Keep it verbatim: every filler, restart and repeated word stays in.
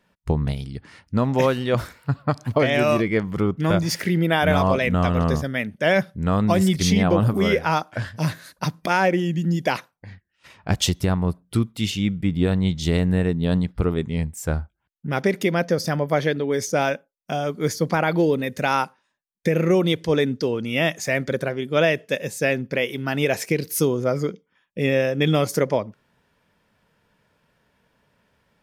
po' meglio. Non voglio, voglio eh, dire che è brutta. Non discriminare no, la polenta, no, cortesemente. No. Eh? Non Ogni cibo qui ha, ha, ha pari dignità. Accettiamo tutti i cibi di ogni genere, di ogni provenienza. Ma perché, Matteo, stiamo facendo questa, uh, questo paragone tra terroni e polentoni, eh? Sempre tra virgolette e sempre in maniera scherzosa su, eh, nel nostro podcast?